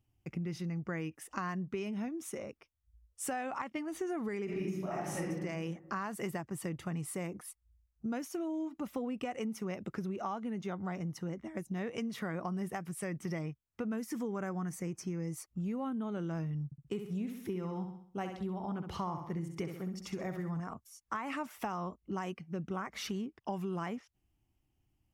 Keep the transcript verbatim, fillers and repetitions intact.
conditioning breaks and being homesick. So I think this is a really beautiful episode today, as is episode twenty-six. Most of all, before we get into it, because we are going to jump right into it, there is no intro on this episode today. But most of all, what I want to say to you is you are not alone if you feel like you are on a path that is different to everyone else. I have felt like the black sheep of life